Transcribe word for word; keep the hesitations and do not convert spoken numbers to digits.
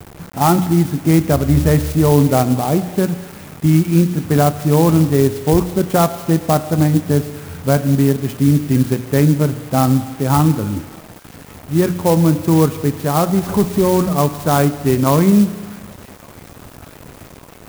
Anschließend geht aber die Session dann weiter. Die Interpellationen des Volkswirtschaftsdepartements werden wir bestimmt im September dann behandeln. Wir kommen zur Spezialdiskussion auf Seite neun.